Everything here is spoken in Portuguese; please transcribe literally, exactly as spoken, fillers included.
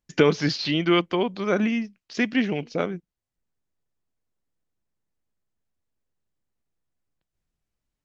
estão assistindo, eu tô do- ali sempre junto, sabe?